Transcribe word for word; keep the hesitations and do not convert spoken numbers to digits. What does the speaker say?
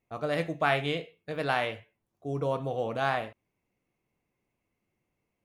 เราก็เลยให้กูไปงี้ไม่เป็นไรกูโดนโมโหได้